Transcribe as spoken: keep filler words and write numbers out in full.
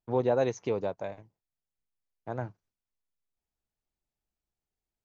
वो ज़्यादा रिस्की हो जाता है है ना।